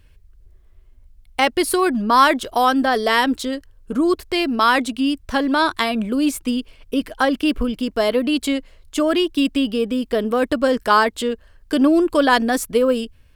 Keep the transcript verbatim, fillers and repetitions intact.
episode Marge on the lamb च, Ruth ते मार्ज गी थल्मा एंड लुईस दी इक हल्की फुल्की पैरोडी च चोरी कीती गेदी कन्वर्टबल कार च कनून कोला नसदे होई